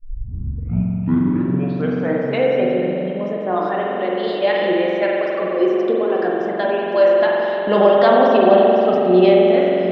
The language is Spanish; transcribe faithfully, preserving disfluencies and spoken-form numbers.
Justo esa esencia quienes venimos de trabajar en planilla y de ser, pues, como dices tú, con la camiseta bien puesta, lo volcamos igual a nuestros clientes